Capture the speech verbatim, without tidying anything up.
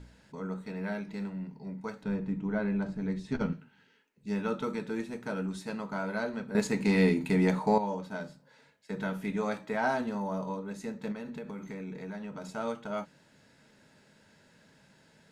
por lo general tiene un, un puesto de titular en la selección. Y el otro que tú dices, claro, Luciano Cabral, me parece que, que viajó, o sea, se transfirió este año o, o recientemente, porque el, el año pasado estaba